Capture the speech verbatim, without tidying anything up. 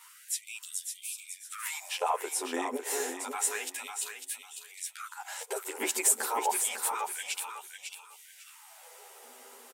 Stapel zu legen, sodass er echt den wichtigsten Kram auf jeden Fall erwischt.